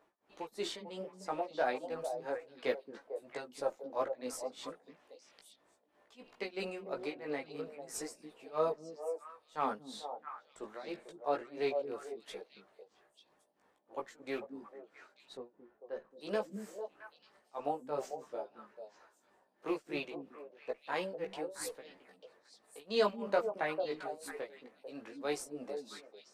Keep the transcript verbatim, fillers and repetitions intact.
positioning some of the items you have kept in terms of organization. Keep telling you again and again, this is your chance to write or rewrite your future. What should you do? So the enough amount of uh, proofreading, the time that you spend, any amount of time that you spend in revising this